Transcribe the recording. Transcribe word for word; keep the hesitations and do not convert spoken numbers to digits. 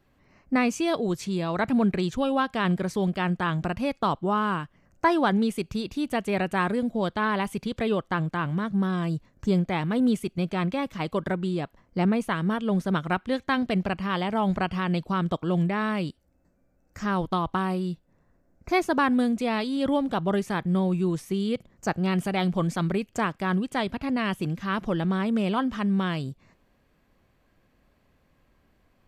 นายเซี่ยอู่เฉียวรัฐมนตรีช่วยว่าการกระทรวงการต่างประเทศตอบว่าไต้หวันมีสิทธิที่จะเจรจาเรื่องโควต้าและสิทธิประโยชน์ต่างๆมากมายเพียงแต่ไม่มีสิทธิในการแก้ไขกฎระเบียบและไม่สามารถลงสมัครรับเลือกตั้งเป็นประธานและรองประธานในความตกลงได้ข่าวต่อไปเทศบาลเมืองเจียอี้ร่วมกับบริษัทโนยูซีดจัดงานแสดงผลสำฤทธิ์จากการวิจัยพัฒนาสินค้าผลไม้เมลอนพันธุ์ใหม่